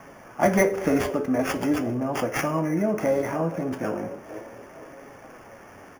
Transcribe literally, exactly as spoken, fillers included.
I get Facebook messages and emails like, Sean, are you okay? How are things going?